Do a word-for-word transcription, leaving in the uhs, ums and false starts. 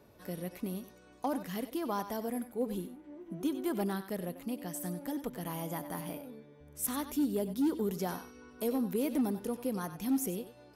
कर रखने और घर के वातावरण को भी दिव्य बनाकर रखने का संकल्प कराया जाता है। साथ ही यज्ञ ऊर्जा एवं वेद मंत्रों के माध्यम से